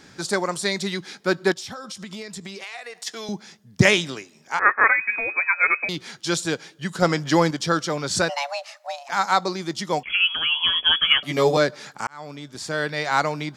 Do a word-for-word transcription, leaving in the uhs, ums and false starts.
Understand what I'm saying to you? The, the church began to be added to daily. I, just to, you come and join the church on a Sunday. We, we, I, I believe that you're going to, you know what? I don't need the serenade. I don't need